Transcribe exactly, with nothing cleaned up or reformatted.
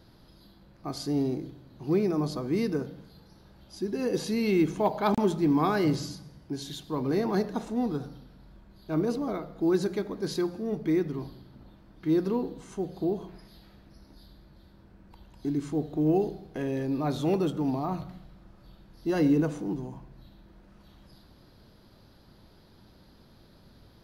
assim, ruim na nossa vida, se, de, se focarmos demais nesses problemas, a gente afunda. É a mesma coisa que aconteceu com Pedro. Pedro focou, ele focou é, nas ondas do mar, e aí ele afundou.